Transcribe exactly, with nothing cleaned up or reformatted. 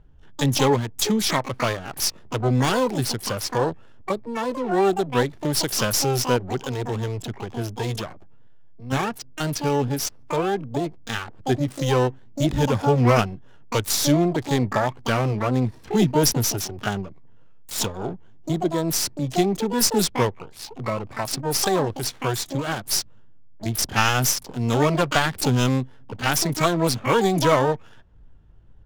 and Joe had two Shopify apps that were mildly successful, but neither were the breakthrough successes that would enable him to quit his day job. Not until his third big app did he feel he'd hit a home run, but soon became bogged down running three businesses in tandem. So, he began speaking to business brokers about a possible sale of his first two apps. Weeks passed, and no one got back to him. The passing time was hurting Joe,